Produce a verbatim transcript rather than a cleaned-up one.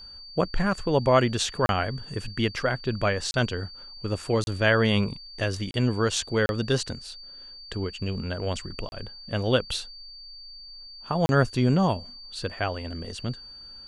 What path will a body describe if it be attracted by a center with a force varying as the inverse square of the distance? To which Newton at once replied, an ellipse. How on earth do you know? Said Halley in amazement.